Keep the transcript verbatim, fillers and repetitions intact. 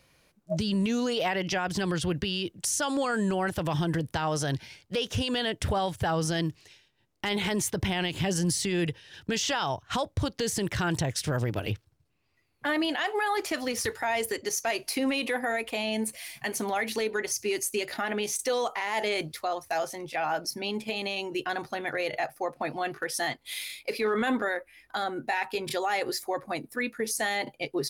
the newly added jobs numbers would be somewhere north of one hundred thousand. They came in at twelve thousand, and hence the panic has ensued. Michelle, help put this in context for everybody. I mean, I'm relatively surprised that despite two major hurricanes and some large labor disputes, the economy still added twelve thousand jobs, maintaining the unemployment rate at four point one percent. If you remember, um, back in July, it was four point three percent. It was